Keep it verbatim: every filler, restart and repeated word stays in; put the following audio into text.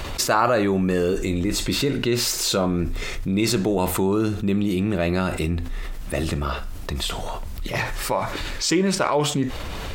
starter jo med en lidt speciel gæst, som Nissebo har fået, nemlig ingen ringere end Valdemar den Store. Ja, for seneste afsnit